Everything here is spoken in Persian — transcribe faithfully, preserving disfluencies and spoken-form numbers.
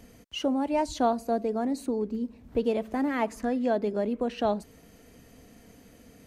شماری از شاهزادگان سعودی به گرفتن عکس‌های یادگاری با شاه